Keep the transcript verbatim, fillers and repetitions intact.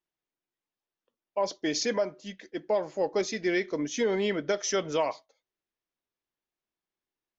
Aspect sémantique est parfois considéré comme synonyme d'Aktionsart.